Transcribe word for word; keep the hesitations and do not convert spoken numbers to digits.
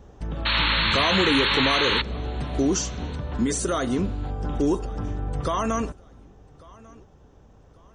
காமுடைய குமாரர் கூஷ், மிஸ்ராயிம், பூத், கானான்